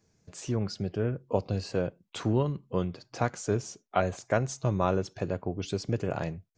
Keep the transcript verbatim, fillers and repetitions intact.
Erziehungsmittel ordnete Turn und Taxis als ganz normales pädagogisches Mittel ein.